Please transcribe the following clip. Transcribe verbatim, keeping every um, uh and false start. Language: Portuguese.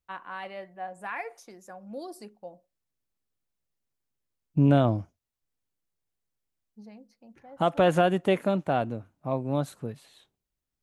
A área das artes? É um músico? Não. Gente, quem que é esse? Apesar de ter cantado algumas coisas.